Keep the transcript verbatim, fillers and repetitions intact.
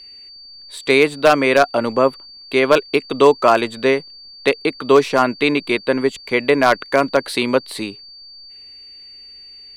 Stage ਦਾ ਮੇਰਾ ਅਨੁਭਵ ਕੇਵਲ ਇੱਕ ਦੋ ਕਾਲਿਜ ਦੇ ਤੇ ਇੱਕ ਦੋ ਸ਼ਾਂਤੀ ਨਿਕੇਤਨ ਵਿੱਚ ਖੇਡੇ ਨਾਟਕਾਂ ਤੱਕ ਸੀਮਤ ਸੀ.